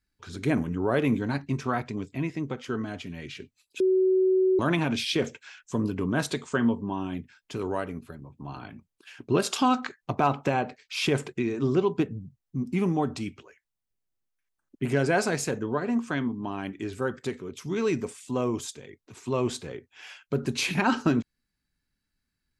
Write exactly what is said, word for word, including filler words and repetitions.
Because again, when you're writing, you're not interacting with anything but your imagination. Learning how to shift from the domestic frame of mind to the writing frame of mind. But let's talk about that shift a little bit, even more deeply. Because as I said, the writing frame of mind is very particular. It's really the flow state, the flow state. But the challenge